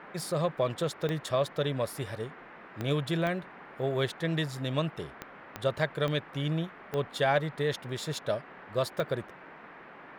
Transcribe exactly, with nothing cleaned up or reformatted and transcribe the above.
ଉଣେଇଶଶହ ପଞ୍ଚସ୍ତରୀ ଛଅସ୍ତରୀ ମସିହାରେ ନ୍ୟୁଜିଲାଣ୍ଡ ଓ ୱେଷ୍ଟଇଣ୍ଡିଜ୍ ନିମନ୍ତେ ଯଥାକ୍ରମେ ତିନି ଓ ଚାରି ଟେଷ୍ଟ ବିଶିଷ୍ଟ ଗସ୍ତ କରିଥିଲେ ।